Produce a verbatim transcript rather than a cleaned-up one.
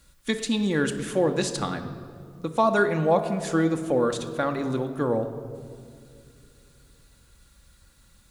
Fifteen years before this time, the father, in walking through the forest, found a little girl.